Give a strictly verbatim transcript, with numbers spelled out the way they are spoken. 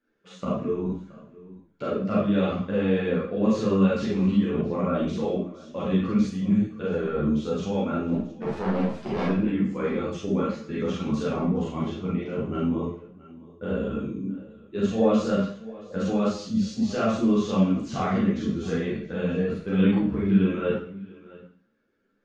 der er blevet der der bliver, øh, overtaget af teknologi og robotter hver eneste år, og det er kun stigende. Øh, så jeg tror, man må få lidt naiv for ikke at tro, at det ikke også kommer til at ramme vores branche på den ene eller den anden måde. Øh, jeg tror også, at jeg tror også, især sådan noget som targeting, som du sagde, øh, det er en rigtig god pointe, det med, at